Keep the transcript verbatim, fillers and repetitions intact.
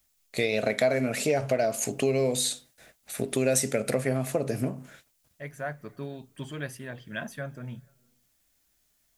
que recarga energías para futuros, futuras hipertrofias más fuertes, ¿no? Exacto. ¿Tú, tú sueles ir al gimnasio, Anthony?